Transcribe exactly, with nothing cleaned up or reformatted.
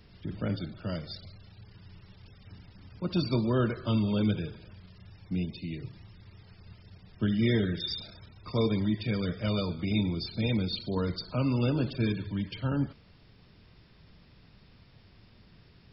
Dear friends in Christ, what does the word unlimited mean to you? For years, clothing retailer L L Bean was famous for its unlimited return